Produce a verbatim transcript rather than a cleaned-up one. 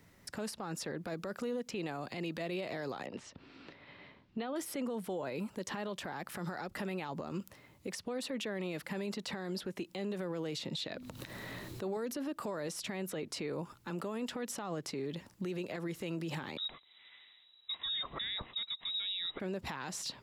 It's co-sponsored by Berkeley Latino and Iberia Airlines. Nella's single Voy, the title track from her upcoming album, explores her journey of coming to terms with the end of a relationship. The words of the chorus translate to, "I'm going towards solitude, leaving everything behind." From the past,